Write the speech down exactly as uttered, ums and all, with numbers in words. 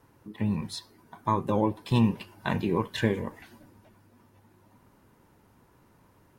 Dreams about the old king and your treasure.